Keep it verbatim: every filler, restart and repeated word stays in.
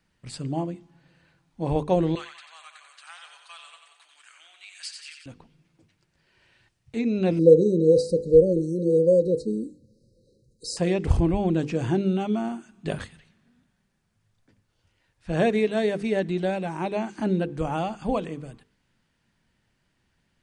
الدرس الماضي، وهو قول الله تبارك وتعالى: وقال ربكم ادعوني أستجب لكم إن الذين يستكبرون عن عبادتي سيدخلون جهنم داخرين. فهذه الآية فيها دلالة على أن الدعاء هو العبادة،